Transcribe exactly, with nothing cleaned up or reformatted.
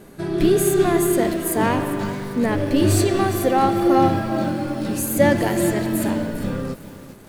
Pisma srdca napíšimo z roko i svega srca.